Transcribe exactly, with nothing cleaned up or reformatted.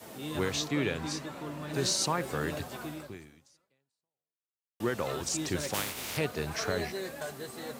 where students deciphered clues, riddles to find hidden treasure.